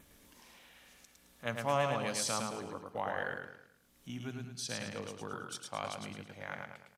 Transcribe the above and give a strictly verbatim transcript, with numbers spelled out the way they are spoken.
And finally, assembly required. Even saying those words caused me to panic.